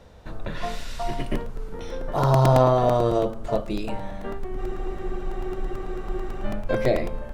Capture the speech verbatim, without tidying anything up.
Oh, puppy. Okay.